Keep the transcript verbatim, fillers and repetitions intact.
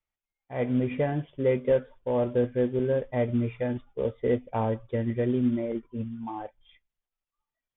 Admissions letters for the regular admissions process are generally mailed in March.